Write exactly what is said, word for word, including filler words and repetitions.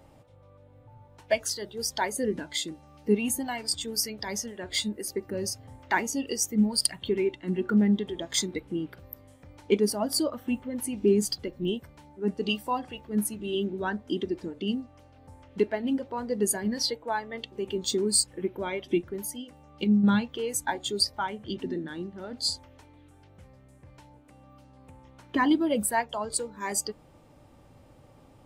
Text reduce Tyser reduction. The reason I was choosing Tyser reduction is because Tyser is the most accurate and recommended reduction technique. It is also a frequency-based technique, with the default frequency being one e to the thirteen. Depending upon the designer's requirement, they can choose required frequency. In my case, I choose five e to the nine hertz. Calibre Exact also has